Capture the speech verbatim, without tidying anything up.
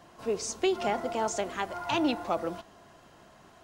Proof speaker, the girls don't have any problem.